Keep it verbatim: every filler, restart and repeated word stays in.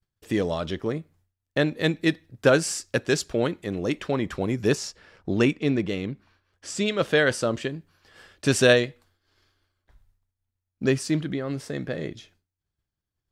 theologically. And and it does, at this point, in late twenty twenty, this late in the game, seem a fair assumption to say they seem to be on the same page.